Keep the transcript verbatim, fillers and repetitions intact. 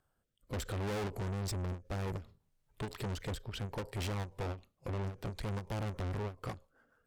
Koska oli joulukuun ensimmäinen päivä, tutkimuskeskuksen kokki Jean-Paul oli laittanut hieman parantaa ruokaa